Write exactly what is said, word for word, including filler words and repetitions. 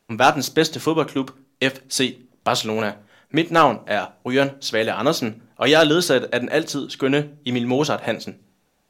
om verdens bedste fodboldklub, F C Barcelona. Mit navn er Ryan Svale Andersen, og jeg er ledsaget af den altid skønne Emil Mozart Hansen.